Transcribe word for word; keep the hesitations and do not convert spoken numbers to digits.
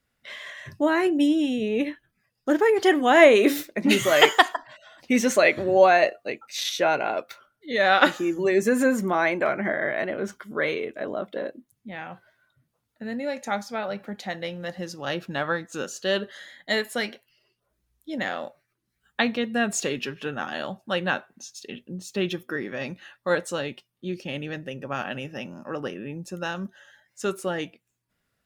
Why me? What about your dead wife? And he's like, he's just like, what? Like, shut up. Yeah. And he loses his mind on her, and it was great. I loved it. Yeah. And then he, like, talks about, like, pretending that his wife never existed. And it's like, you know, I get that stage of denial. Like, not stage, stage of grieving, where it's like, you can't even think about anything relating to them. So it's like,